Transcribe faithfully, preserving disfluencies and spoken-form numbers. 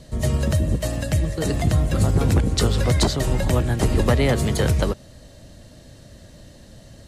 मतलब इतना बड़ा था, बच्चों से बच्चों से वो खबर ना देखी, बड़े आदमी चलता।